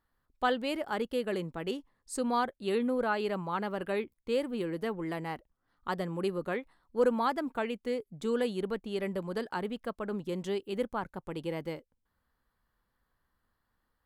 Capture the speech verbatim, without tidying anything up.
பல்வேறு அறிக்கைகளின்படி, சுமார் எழுநூறாயிரம் மாணவர்கள் தேர்வு எழுத உள்ளனர், அதன் முடிவுகள் ஒரு மாதம் கழித்து ஜூலை இருபத்தி இரண்டு முதல் அறிவிக்கப்படும் என்று எதிர்பார்க்கப்படுகிறது.